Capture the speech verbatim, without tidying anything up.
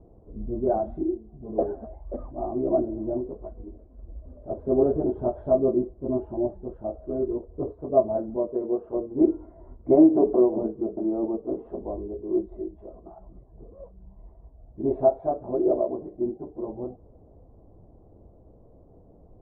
যুগে আসি আমি আমার নির্জনকে পাঠিয়ে। শাস্ত্রে বলেছেন সাক্ষাৎ ঋত্তন সমস্ত শাস্ত্রই রক্তস্থতা ভাগবত এব সদ্ভি কিন্তু প্রভজ্য প্রিয়গত বন্দে গুরু শ্রী চরণার। তিনি সাক্ষাৎ হরিয়া বাবুতে কিন্তু প্রভজ্য